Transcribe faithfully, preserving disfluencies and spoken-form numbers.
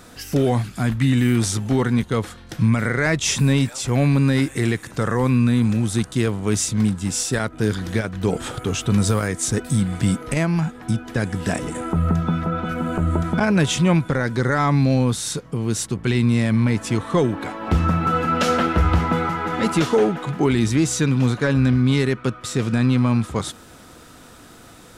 по обилию сборников мрачной, темной электронной музыки восьмидесятых годов. То, что называется и би эм и так далее. А начнем программу с выступления Мэтью Хоука. Мэтью Хоук более известен в музыкальном мире под псевдонимом Фос.